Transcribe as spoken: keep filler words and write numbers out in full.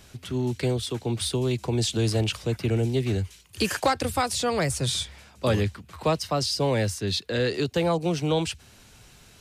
Tu, quem eu sou como pessoa e como esses dois anos refletiram na minha vida. E que quatro fases são essas? Olha, que quatro fases são essas? Uh, eu tenho alguns nomes